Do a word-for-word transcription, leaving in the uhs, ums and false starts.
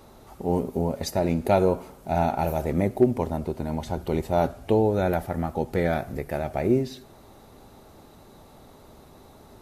o, o está linkado a, al Vademecum, por tanto tenemos actualizada toda la farmacopea de cada país.